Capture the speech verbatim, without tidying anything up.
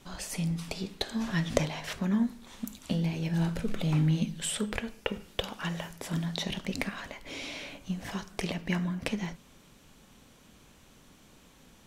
Ho sentito al telefono lei aveva problemi soprattutto alla zona cervicale, infatti le abbiamo anche detto